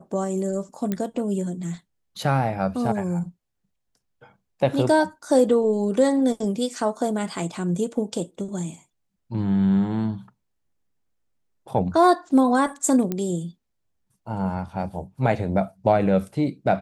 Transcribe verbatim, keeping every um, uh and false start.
บอยเลิฟคนก็ดูเยอะนะใช่ครับเอใช่ครับอแต่คือ นี่ก็เคยดูเรื่องหนึ่งที่เขาเคยมาถ่ายทำที่ภูเก็ตด้วยอะอืมผมก็มองว่าสนุกดีอ่าครับผมหมายถึงแบบบอยเลิฟที่แบบ